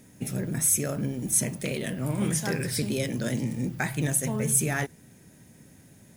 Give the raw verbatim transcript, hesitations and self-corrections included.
información certera, ¿no? Exacto, me estoy refiriendo sí. en páginas especiales.